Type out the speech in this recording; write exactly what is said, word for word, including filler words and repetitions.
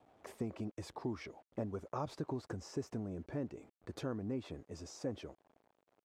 Thinking is crucial, and with obstacles consistently impending, determination is essential.